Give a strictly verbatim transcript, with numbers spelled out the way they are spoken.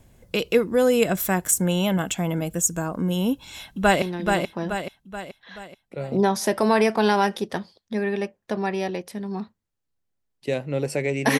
It, it really affects me. I'm not trying to make this about me, but, Sí, no, yo no but, puedo. but, but, but, Claro. No sé cómo haría con la vaquita. Yo creo que le tomaría leche nomás. Ya, no le sacaría ni